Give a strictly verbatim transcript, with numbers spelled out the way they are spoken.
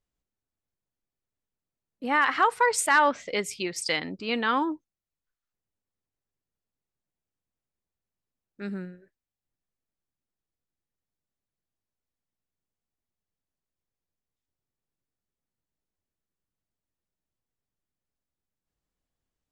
Yeah, how far south is Houston? Do you know? Hmm.